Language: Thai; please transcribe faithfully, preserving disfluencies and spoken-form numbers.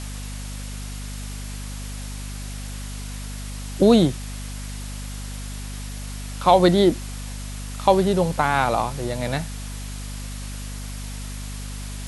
อุ้ยเข้าไปที่เข้าไปที่ดวงตาเหรอหรือยังไงนะ